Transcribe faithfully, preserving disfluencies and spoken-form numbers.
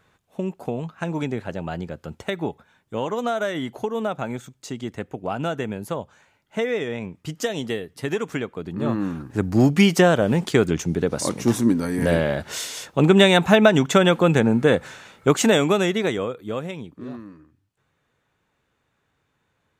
홍콩, 한국인들이 가장 많이 갔던 태국, 여러 나라의 이 코로나 방역 수칙이 대폭 완화되면서 해외여행 빗장이 이제 제대로 풀렸거든요. 음. 그래서 무비자라는 키워드를 준비를 해봤습니다. 아, 좋습니다. 예. 네. 언급량이 한 팔만 육천여 건 되는데 역시나 연관어 일 위가 여, 여행이고요. 음.